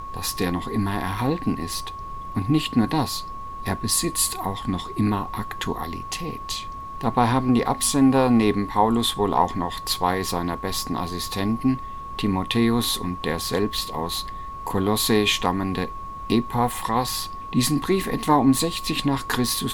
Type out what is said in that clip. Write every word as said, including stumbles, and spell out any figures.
dass der noch immer erhalten ist. Und nicht nur das, er besitzt auch noch immer Aktualität. Dabei haben die Absender neben Paulus wohl auch noch zwei seiner besten Assistenten, Timotheus und der selbst aus Kolosse stammende Epaphras, diesen Brief etwa um sechzig nach Christus